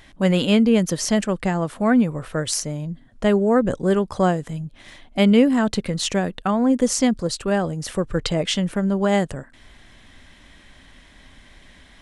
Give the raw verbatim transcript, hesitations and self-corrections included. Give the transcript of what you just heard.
When the Indians of Central California were first seen, they wore but little clothing and knew how to construct only the simplest dwellings for protection from the weather.